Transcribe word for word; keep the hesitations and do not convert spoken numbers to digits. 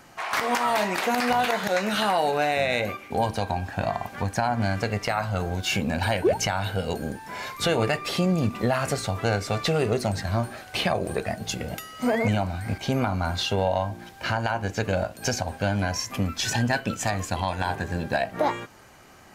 哇，你刚拉得很好哎！我有做功课哦，我知道呢，这个嘉禾舞曲呢，它有个嘉禾舞，所以我在听你拉这首歌的时候，就会有一种想要跳舞的感觉。你有吗？你听妈妈说，她拉的这个这首歌呢，是你去参加比赛的时候拉的，对不对？对。